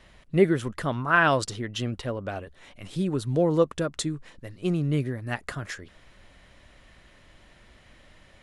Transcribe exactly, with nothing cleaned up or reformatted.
Niggers would come miles to hear Jim tell about it, and he was more looked up to than any nigger in that country.